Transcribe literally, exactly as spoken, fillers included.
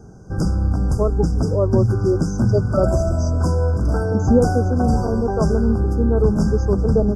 for booking or more details, check the description. If you are facing any kind of problem in booking a room in this hotel, then